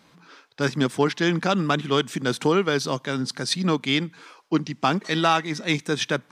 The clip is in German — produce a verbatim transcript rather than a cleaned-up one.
das ich mir vorstellen kann. Und manche Leute finden das toll, weil sie auch gerne ins Casino gehen. Und die Bankeinlage ist eigentlich das